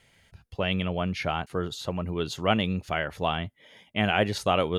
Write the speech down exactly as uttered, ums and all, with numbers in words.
playing in a one shot for someone who was running Firefly. And I just thought it